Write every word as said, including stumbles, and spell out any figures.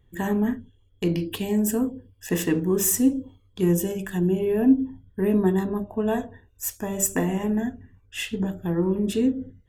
kama Eddy Kenzo, Fefe Busi, Jose Chameleone, Rema Namakula, Spice Diana, Sheebah Karungi,